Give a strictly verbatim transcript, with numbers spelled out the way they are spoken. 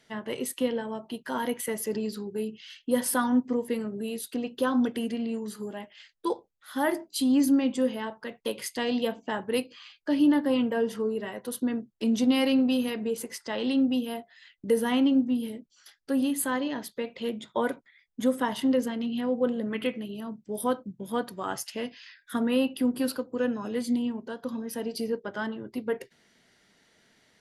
आता है। इसके अलावा आपकी कार एक्सेसरीज हो गई या साउंड प्रूफिंग हो गई, उसके लिए क्या मटेरियल यूज हो रहा है, तो हर चीज में जो है आपका टेक्सटाइल या फैब्रिक कहीं ना कहीं इंडल्ज हो ही रहा है। तो उसमें इंजीनियरिंग भी है, बेसिक स्टाइलिंग भी है, डिजाइनिंग भी है। तो ये सारे एस्पेक्ट है। और जो फैशन डिजाइनिंग है वो वो लिमिटेड नहीं है, वो बहुत बहुत वास्ट है। हमें क्योंकि उसका पूरा नॉलेज नहीं होता तो हमें सारी चीजें पता नहीं होती, बट